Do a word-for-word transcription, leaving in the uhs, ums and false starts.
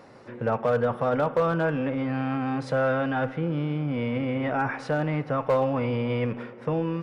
لقد خلقنا الإنسان في أحسن تقويم ثم